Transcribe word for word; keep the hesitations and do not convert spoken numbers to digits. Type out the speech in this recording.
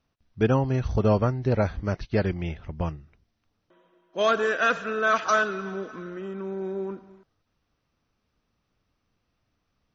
به نام خداوند رحمتگر مهربان. قد افلح المؤمنون.